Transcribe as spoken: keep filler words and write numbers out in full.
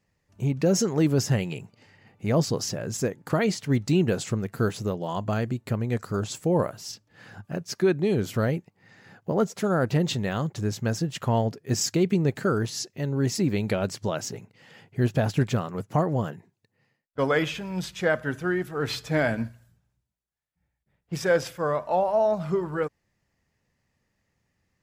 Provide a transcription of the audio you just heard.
He doesn't leave us hanging. He also says that Christ redeemed us from the curse of the law by becoming a curse for us. That's good news, right? Well, let's turn our attention now to this message called Escaping the Curse and Receiving God's Blessing. Here's Pastor John with part one. Galatians chapter three, verse ten. He says, "For all who rely